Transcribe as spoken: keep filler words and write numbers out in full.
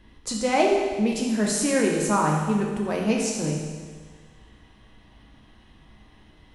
Today, meeting her serious eye, he looked away hastily.